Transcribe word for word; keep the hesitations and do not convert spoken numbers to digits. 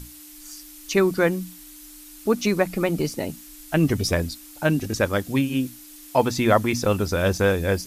children, would you recommend Disney? one hundred percent. one hundred percent. Like we, obviously, we sold as a, as a, as